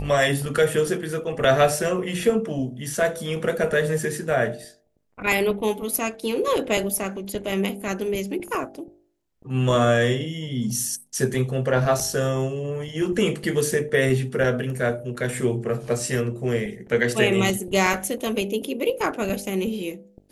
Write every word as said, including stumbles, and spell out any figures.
Mas do cachorro você precisa comprar ração e shampoo e saquinho para catar as necessidades. Ah, eu não compro o saquinho, não. Eu pego o saco do supermercado mesmo e cato. Mas você tem que comprar ração e o tempo que você perde para brincar com o cachorro, para passeando com ele, para gastar Ué, mas energia. gato você também tem que brincar para gastar energia.